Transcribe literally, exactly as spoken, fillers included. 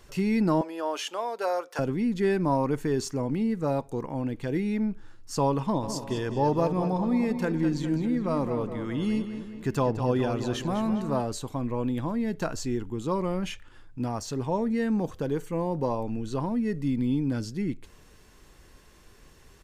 تی نامی آشنا در ترویج معارف اسلامی و قرآن کریم سالهاست که با برنامه‌های تلویزیونی و رادیویی، کتاب‌های ارزشمند و سخنرانی‌های تأثیرگذارش نسل‌های مختلف را با آموزه‌های دینی نزدیک